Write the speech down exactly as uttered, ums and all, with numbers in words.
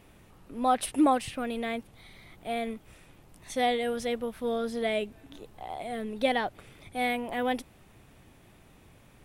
March March twenty-ninth, and said it was April Fool's Day, um, get out. And I went